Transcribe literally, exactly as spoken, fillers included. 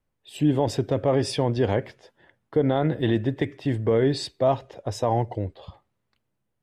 Suivant cette apparition en direct, Conan et les Detective Boys partent à sa rencontre.